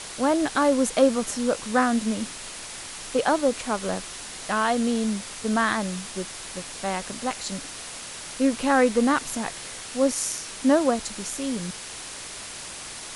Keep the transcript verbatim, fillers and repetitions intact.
When I was able to look round me, the other traveller, I mean the man with the fair complexion, who carried the knapsack, was nowhere to be seen.